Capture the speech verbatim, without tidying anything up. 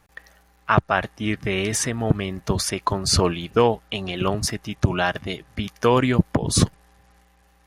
A partir de ese momento se consolidó en el once titular de Vitório Pozo.